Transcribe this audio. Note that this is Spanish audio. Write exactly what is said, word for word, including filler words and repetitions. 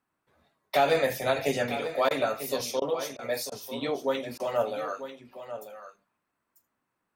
Cabe mencionar que Jamiroquai lanzó solo su primer sencillo "When You Gonna Learn".